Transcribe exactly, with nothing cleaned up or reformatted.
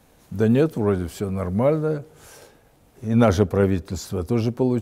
Да нет, вроде все нормально. И наше правительство тоже получило.